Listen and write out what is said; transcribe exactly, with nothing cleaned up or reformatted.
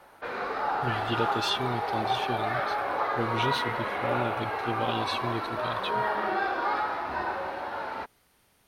La dilatation étant différente, l'objet se déforme avec des variations de température.